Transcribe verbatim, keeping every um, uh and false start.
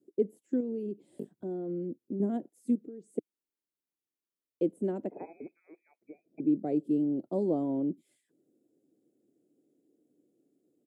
it's truly um, not super safe. It's not the kind of to be biking alone.